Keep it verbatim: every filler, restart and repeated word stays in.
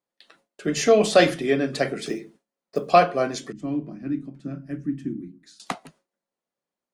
To ensure safety and integrity, the pipeline is patrolled by helicopter every two weeks.